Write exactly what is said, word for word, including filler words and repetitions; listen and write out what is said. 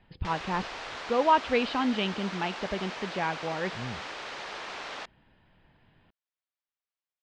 podcast, go watch Rayshon Jenkins mic'd up against the Jaguars. Mm.